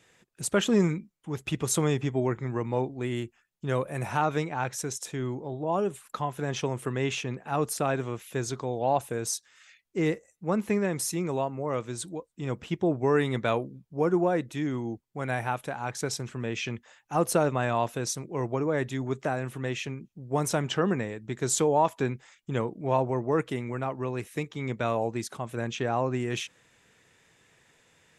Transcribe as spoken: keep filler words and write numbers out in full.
especially in, with people, so many people working remotely, you know, and having access to a lot of confidential information outside of a physical office. It, one thing that I'm seeing a lot more of is, you know, people worrying about, what do I do when I have to access information outside of my office, or what do I do with that information once I'm terminated? Because so often, you know, while we're working, we're not really thinking about all these confidentiality issues.